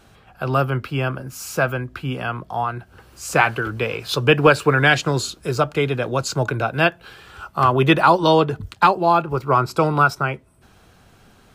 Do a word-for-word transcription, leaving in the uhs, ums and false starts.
eleven p.m. and seven p.m. on Saturday. So Midwest Winter Nationals is updated at what's smoking dot net. Uh, we did Outlawed, Outlawed with Ron Stone last night.